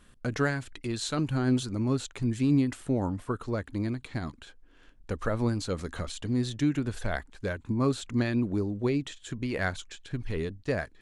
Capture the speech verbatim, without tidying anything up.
A draft is sometimes the most convenient form for collecting an account. The prevalence of the custom is due to the fact that most men will wait to be asked to pay a debt